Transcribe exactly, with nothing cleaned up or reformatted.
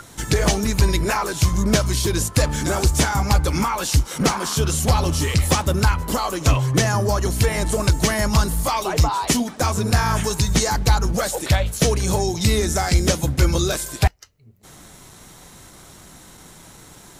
They don't even acknowledge you, you never should have stepped. Now it's time I demolish you. Mama should have swallowed you. Father not proud of you. Now all your fans on the gram unfollow you. two thousand nine was the year I got arrested. forty whole years I ain't never been molested.